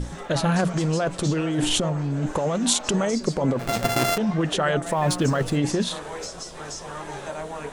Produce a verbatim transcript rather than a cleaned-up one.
as I have been led to believe some comments to make upon their proposition, which I advanced in my thesis.